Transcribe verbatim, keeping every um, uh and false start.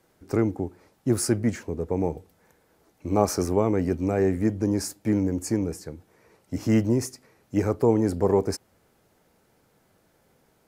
підтримку і всебічну допомогу. Нас із вами єднає відданість спільним цінностям, гідність і готовність боротися